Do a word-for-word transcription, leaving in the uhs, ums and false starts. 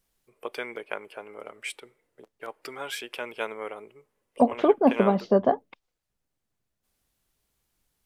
Pateni de kendi kendime öğrenmiştim. Yaptığım her şeyi kendi kendime öğrendim. Sonra Okçuluk hep nasıl genelde başladı?